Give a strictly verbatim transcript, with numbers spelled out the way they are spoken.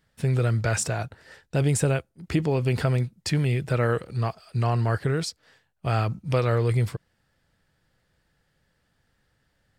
thing that I'm best at. That being said, I, people have been coming to me that are not non-marketers, uh, but are looking for